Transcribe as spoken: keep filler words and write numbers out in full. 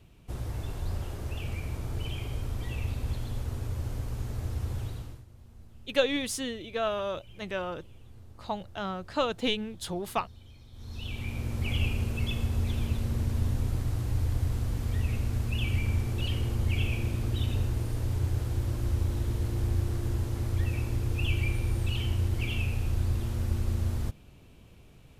一个浴室，一个那个空呃客厅、厨房。